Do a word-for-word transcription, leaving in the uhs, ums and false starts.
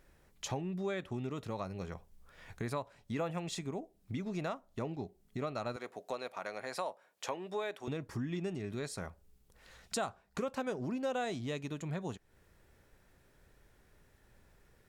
정부의 돈으로 들어가는 거죠. 그래서 이런 형식으로 미국이나 영국 이런 나라들의 복권을 발행을 해서 정부의 돈을 불리는 일도 했어요. 자, 그렇다면 우리나라의 이야기도 좀 해보죠.